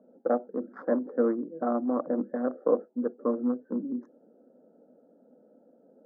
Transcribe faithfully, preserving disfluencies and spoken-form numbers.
Sub-infantry armor and air force deployments in East